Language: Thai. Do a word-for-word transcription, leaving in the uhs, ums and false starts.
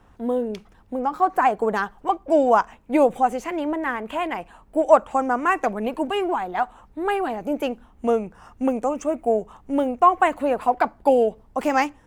มึงมึงต้องเข้าใจกูนะว่ากูอะอยู่โพสิชันนี้มานานแค่ไหนกูอดทนมามากแต่วันนี้กูไม่ไหวแล้วไม่ไหวแล้วจริงๆมึงมึงต้องช่วยกูมึงต้องไปคุยกับเขากับกูโอเคไหม